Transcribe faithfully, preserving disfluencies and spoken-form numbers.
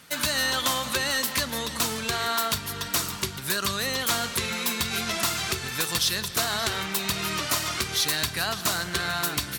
ועובד כמו כולם ורואה עתיד וחושב תמיד שהכוונה